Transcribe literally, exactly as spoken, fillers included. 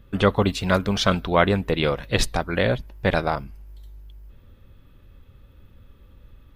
El lloc original d'un santuari anterior, establert per Adam.